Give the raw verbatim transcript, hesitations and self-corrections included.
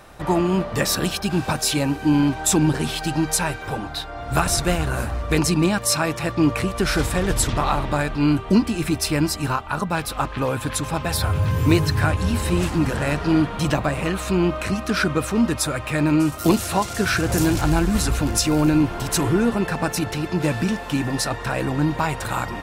Des richtigen Patienten zum richtigen Zeitpunkt. Was wäre, wenn Sie mehr Zeit hätten, kritische Fälle zu bearbeiten und die Effizienz Ihrer Arbeitsabläufe zu verbessern? Mit K I-fähigen Geräten, die dabei helfen, kritische Befunde zu erkennen und fortgeschrittenen Analysefunktionen, die zu höheren Kapazitäten der Bildgebungsabteilungen beitragen.